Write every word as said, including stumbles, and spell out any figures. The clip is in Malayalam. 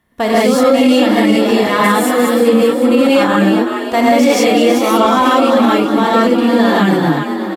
പരിശോധനയിൽ കണ്ടെത്തിയ രാസവസ്തുവിന്റെ കുടിയേറിയ അണു തന്റെ ശരീരം സ്വാഭാവികമായി മറന്നിരിക്കുന്നതാണെന്ന്